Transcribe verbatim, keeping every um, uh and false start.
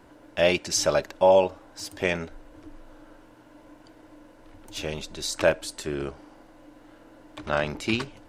A to select all, spin, change the steps to ninety